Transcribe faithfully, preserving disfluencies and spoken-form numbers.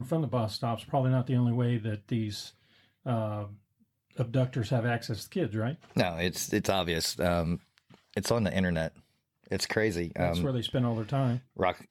from the bus stops, probably not the only way that these uh, abductors have access to kids, right? No, it's it's obvious. Um, it's on the internet. It's crazy. That's um, where they spend all their time. Rock,